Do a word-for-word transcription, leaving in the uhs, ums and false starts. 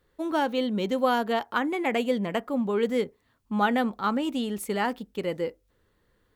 பூங்காவில் மெதுவாக அன்ன நடையில் நடக்கும்பொழுது மனம் அமைதியில் சிலாகிக்கிறது.